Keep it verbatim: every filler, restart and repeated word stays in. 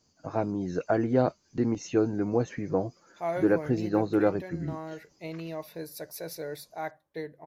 Ramiz Alia démissionne le mois suivant de la présidence de la République.